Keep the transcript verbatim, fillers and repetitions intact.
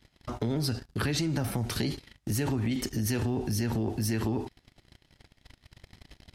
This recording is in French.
onze, régiment d'infanterie, zéro huit zéro zéro zéro.